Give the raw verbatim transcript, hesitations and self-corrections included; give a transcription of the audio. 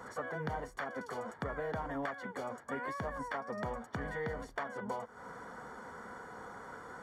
something that is topical. Rub it on and watch it go. Make yourself unstoppable. Dreams are irresponsible.